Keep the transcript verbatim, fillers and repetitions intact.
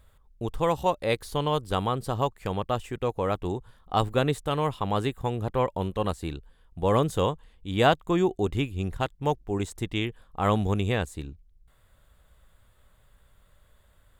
ওঠৰশ এক চনত জামান শ্বাহক ক্ষমতাচ্যুত কৰাটো আফগানিস্তানৰ সামাজিক সংঘাতৰ অন্ত নাছিল, বৰঞ্চ ইয়াতকৈও অধিক হিংসাত্মক পৰিস্থিতিৰ আৰম্ভণিহে আছিল।